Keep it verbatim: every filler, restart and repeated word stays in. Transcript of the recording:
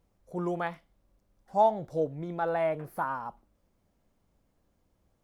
คุณรู้ไหมห้องผมมีแมลงสาบ